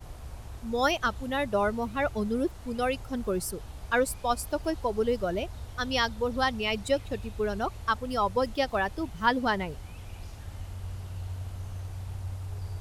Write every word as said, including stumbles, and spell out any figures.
মই আপোনাৰ দৰমহাৰ অনুৰোধ পুনৰীক্ষণ কৰিছো আৰু স্পষ্টকৈ ক'বলৈ গ'লে আমি আগবঢ়োৱা ন্যায্য ক্ষতিপূৰণক আপুনি অৱজ্ঞা কৰাটো ভাল হোৱা নাই।